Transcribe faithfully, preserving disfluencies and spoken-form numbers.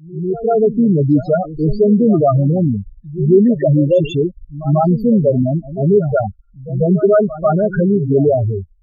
नेत्रावती नदीच्या ओसंडून वाहनाने गेली काही वर्षे मान्सून दरम्यान अनेकदा दंतवाल पाण्याखाली गेले आहे.